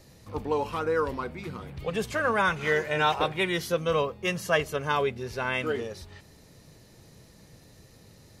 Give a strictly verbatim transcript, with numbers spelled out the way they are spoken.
Or blow hot air on my behind. Well, just turn around here, and I'll, I'll give you some little insights on how we designed Great. this.